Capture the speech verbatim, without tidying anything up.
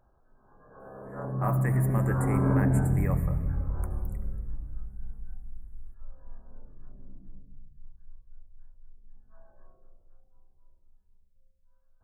after his mother team matched the offer.